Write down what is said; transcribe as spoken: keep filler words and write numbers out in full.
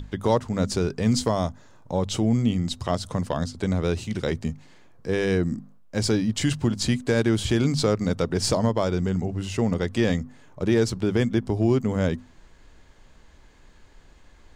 det er godt, hun har taget ansvar, og tonen i hendes pressekonferencer, den har været helt rigtig. Øh, altså i tysk politik, der er det jo sjældent sådan, at der bliver samarbejdet mellem opposition og regering, og det er altså blevet vendt lidt på hovedet nu her.